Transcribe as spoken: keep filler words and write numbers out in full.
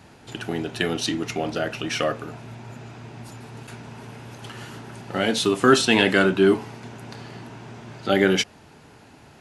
between the two and see which one's actually sharper. Alright, so the first thing I got to do is I got to